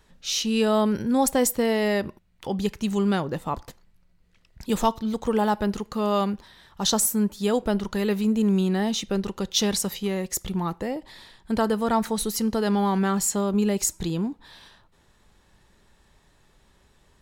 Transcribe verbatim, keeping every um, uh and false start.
Și uh, nu ăsta este obiectivul meu, de fapt. Eu fac lucrurile alea pentru că așa sunt eu, pentru că ele vin din mine și pentru că cer să fie exprimate. Într-adevăr, am fost susținută de mama mea să mi le exprim.